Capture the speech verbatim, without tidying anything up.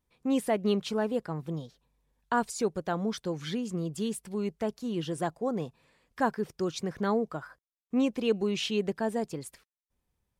ни с одним человеком в ней. А все потому, что в жизни действуют такие же законы, как и в точных науках, не требующие доказательств.